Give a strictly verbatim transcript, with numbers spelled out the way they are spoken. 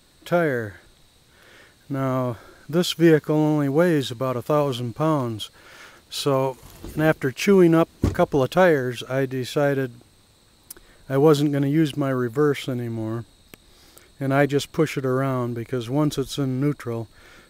tire. Now this vehicle only weighs about a thousand pounds, so after chewing up a couple of tires I decided I wasn't going to use my reverse anymore, and I just push it around because once it's in neutral